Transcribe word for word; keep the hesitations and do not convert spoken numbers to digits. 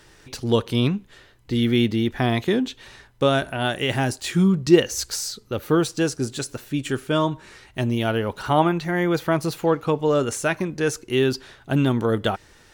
looking D V D package, but uh, it has two discs. The first disc is just the feature film and the audio commentary with Francis Ford Coppola. The second disc is a number of documents.